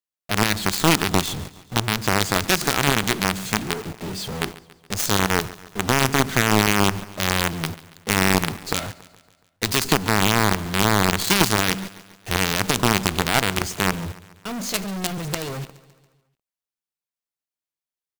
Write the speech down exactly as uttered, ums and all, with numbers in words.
a Master Suite edition. Mm-hmm. So I was like, this guy, I'm going to get my feet wet with this, right? And so we're going through training, um, and sorry, it just kept going on and on. And she was like, hey, I think we need to get out of this thing. I'm checking the numbers daily.